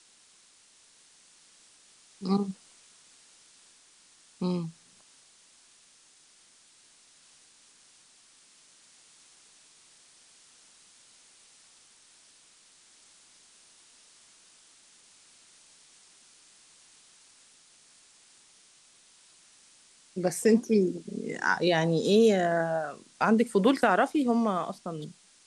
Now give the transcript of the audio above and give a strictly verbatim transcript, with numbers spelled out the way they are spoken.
إمم. إمم. بس أنتِ ع يعني إيه عندِك فضول تعرفي هُم أصلًا